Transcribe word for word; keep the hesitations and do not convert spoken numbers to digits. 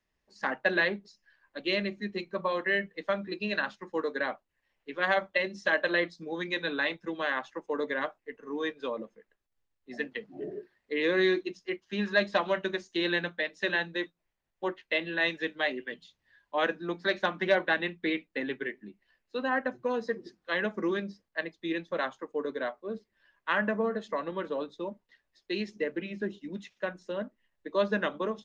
satellites, again, if you think about it, if I'm clicking an astrophotograph, if I have ten satellites moving in a line through my astrophotograph, it ruins all of it, isn't it? It, it's, it feels like someone took a scale and a pencil and they put ten lines in my image, or it looks like something I've done in paint deliberately. So that, of course, it kind of ruins an experience for astrophotographers. And about astronomers also, space debris is a huge concern because the number of